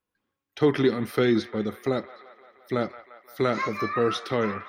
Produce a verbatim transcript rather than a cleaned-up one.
Totally unfazed by the flap, flap, flap of the burst tire.